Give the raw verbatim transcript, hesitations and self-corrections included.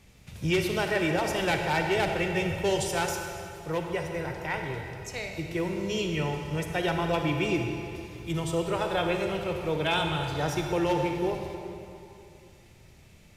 Y es una realidad, o sea, en la calle aprenden cosas propias de la calle. Sí. Y que un niño no está llamado a vivir. Y nosotros a través de nuestros programas ya psicológicos